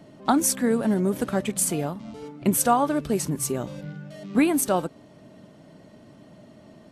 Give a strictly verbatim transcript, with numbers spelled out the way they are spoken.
Unscrew and remove the cartridge seal. Install the replacement seal. Reinstall the